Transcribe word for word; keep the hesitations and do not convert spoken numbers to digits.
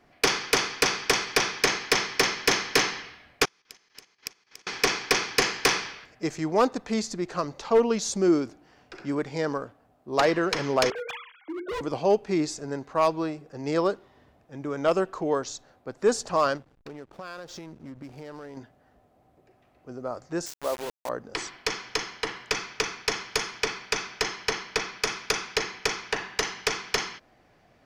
If you want the piece to become totally smooth, you would hammer lighter and lighter over the whole piece and then probably anneal it and do another course. But this time, when you're planishing, you'd be hammering with about this level of hardness.